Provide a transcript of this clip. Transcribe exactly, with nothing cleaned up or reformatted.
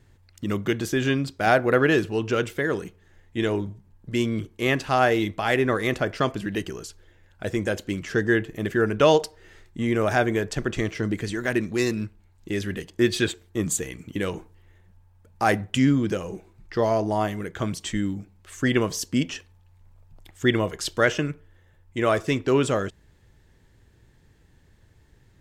You know, good decisions, bad, whatever it is, we'll judge fairly. You know, being anti-Biden or anti-Trump is ridiculous. I think that's being triggered. And if you're an adult, you know, having a temper tantrum because your guy didn't win is ridiculous. It's just insane. You know, I do, though, draw a line when it comes to freedom of speech, freedom of expression. You know, I think those are